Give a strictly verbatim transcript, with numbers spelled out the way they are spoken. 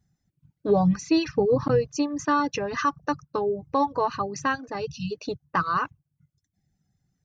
黃師傅去尖沙咀黑德道幫個後生仔企鐵打